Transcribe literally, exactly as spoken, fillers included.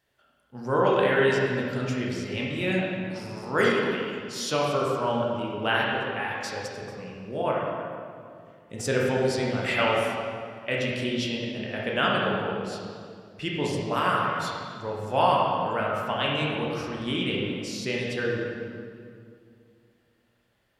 Rural areas in the country of Zambia greatly suffer from the lack of access to clean water. Instead of focusing on health, education, and economical goals, people's lives revolve around finding or creating sanitary